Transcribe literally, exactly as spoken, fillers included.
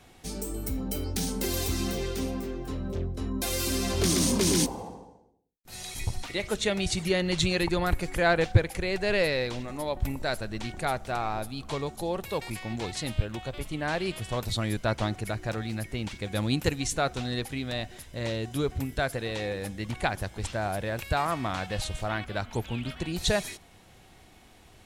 Rieccoci amici di A N G in Radio Marche Creare per Credere, una nuova puntata dedicata a Vicolo Corto, qui con voi sempre Luca Pettinari. Questa volta sono aiutato anche da Carolina Tenti, che abbiamo intervistato nelle prime eh, due puntate re- dedicate a questa realtà, ma adesso farà anche da co-conduttrice.